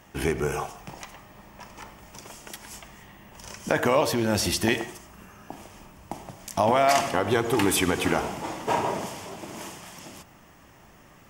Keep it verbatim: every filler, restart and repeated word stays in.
Weber. D'accord, si vous insistez. Au revoir. À bientôt, monsieur Matula.